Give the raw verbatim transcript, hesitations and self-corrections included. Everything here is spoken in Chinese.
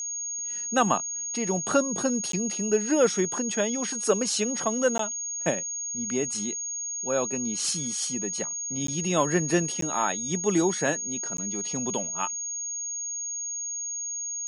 那么这种喷喷停停的热水喷泉又是怎么形成的呢？嘿，你别急，我要跟你细细的讲，你一定要认真听啊，一不留神你可能就听不懂了。